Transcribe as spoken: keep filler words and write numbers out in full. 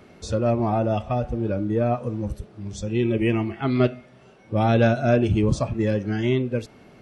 السلام على خاتم الأنبياء والمرسلين نبينا محمد وعلى آله وصحبه أجمعين. درس